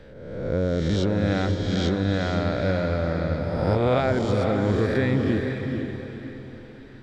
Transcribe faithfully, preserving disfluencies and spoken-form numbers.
eh, bisogna, bisogna eh, lavorare, bisogna stare molto attenti.